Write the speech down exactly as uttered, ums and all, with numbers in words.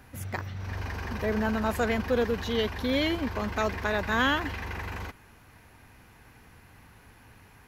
pescar. Terminando a nossa aventura do dia aqui em Pontal do Paraná.